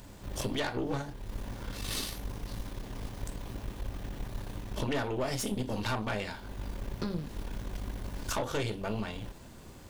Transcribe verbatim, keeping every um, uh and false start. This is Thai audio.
ผมอยากรู้ว่าผมอยากรู้ว่าไอ้สิ่งที่ผมทำไปอ่ะเขาเคยเห็นบ้างไหม